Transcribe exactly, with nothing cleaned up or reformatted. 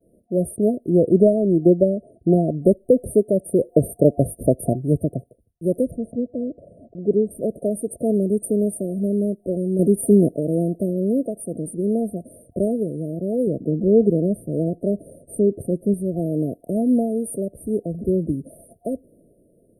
vlastně je ideální doba na detoxikaci ostropostřecem. Je to tak? Je to přesně tak. Když od klasické medicíny sáhneme po medicíně orientální, tak se dozvíme, že právě jaro je dobu, kdy naše játra jsou přetěžována a mají slabší období. A